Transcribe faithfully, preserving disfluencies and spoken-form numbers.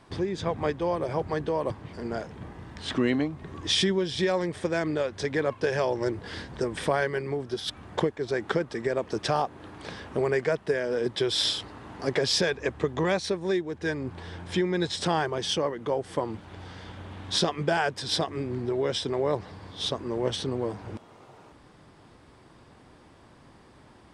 Please help my daughter, help my daughter. And that. Screaming? She was yelling for them to, to get up the hill, and the firemen moved as quick as they could to get up the top. And when they got there, it just, like I said, it progressively, within a few minutes' time, I saw it go from something bad to something the worst in the world. Something the worst in the world.